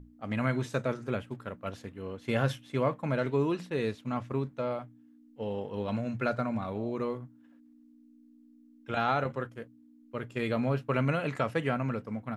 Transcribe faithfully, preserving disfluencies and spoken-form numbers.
A mí no me gusta tanto el azúcar, parce. Yo, si, es, az- si voy a comer algo dulce, es una fruta o, o digamos un plátano maduro. Claro, porque, porque digamos, por lo menos el café yo ya no me lo tomo con